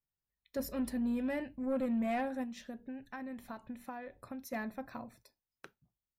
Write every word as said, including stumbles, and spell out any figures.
Das Unternehmen wurde in mehreren Schritten an den Vattenfall-Konzern verkauft.